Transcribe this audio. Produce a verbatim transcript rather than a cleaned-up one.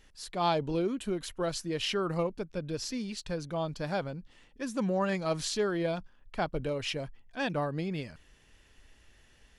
Sky blue, to express the assured hope that the deceased has gone to heaven, is the mourning of Syria, Cappadocia, and Armenia.